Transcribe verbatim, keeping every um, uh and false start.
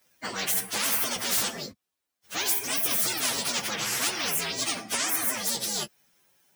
What's best and efficiently? First, let's assume that you can afford hundreds or even thousands of G P Us.